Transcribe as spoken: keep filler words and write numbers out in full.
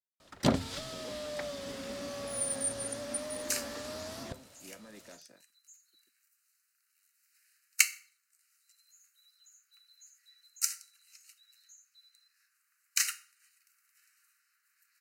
Y ama de casa.